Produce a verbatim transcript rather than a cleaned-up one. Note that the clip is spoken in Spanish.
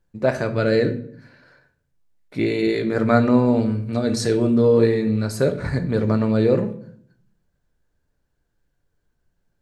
ventaja para él que mi hermano, no, el segundo en nacer, mi hermano mayor,